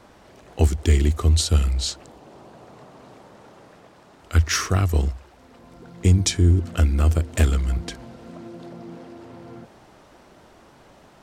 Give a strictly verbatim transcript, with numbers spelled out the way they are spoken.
of daily concerns. A travel into another element.